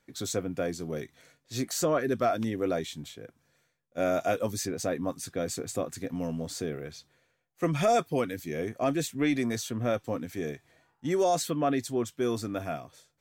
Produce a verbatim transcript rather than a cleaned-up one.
six or seven days a week. She's excited about a new relationship. Uh, obviously, that's eight months ago, so it started to get more and more serious. From her point of view, I'm just reading this from her point of view. You ask for money towards bills in the house.